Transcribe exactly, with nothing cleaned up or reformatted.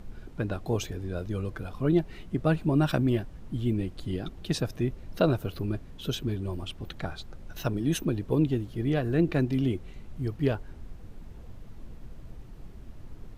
πεντακόσια δηλαδή ολόκληρα χρόνια, υπάρχει μονάχα μία γυναικεία και σε αυτή θα αναφερθούμε στο σημερινό μας podcast. Θα μιλήσουμε λοιπόν για την κυρία Λέν Καντιλή, η οποία